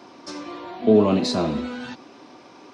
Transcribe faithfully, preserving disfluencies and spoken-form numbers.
all on its own.